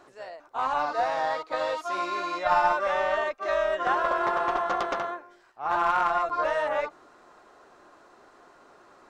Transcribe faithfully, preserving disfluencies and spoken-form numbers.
Avec si, avec là, avec